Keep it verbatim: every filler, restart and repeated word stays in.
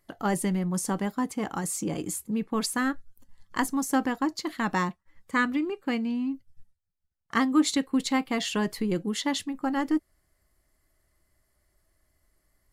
عازم مسابقات آسیایی است. میپرسم از مسابقات چه خبر؟ تمرین میکنین؟ انگشت کوچکش را توی گوشش میکند و